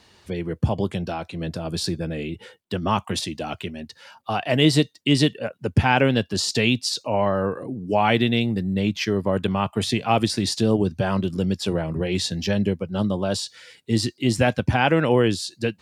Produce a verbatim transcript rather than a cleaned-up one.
a Republican document, obviously, than a democracy document. Uh, and is it is it uh, the pattern that the states are widening the nature of our democracy, obviously still with bounded limits around race and gender, but nonetheless, is is that the pattern, or is that